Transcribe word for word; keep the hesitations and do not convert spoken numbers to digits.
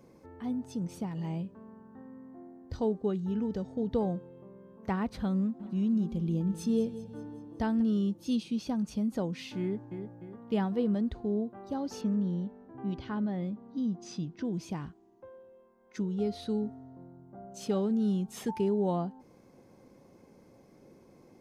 安静下来，透过一路的互动，达成与你的连接。当你继续向前走时，两位门徒邀请你与他们一起住下。主耶稣，求你赐给我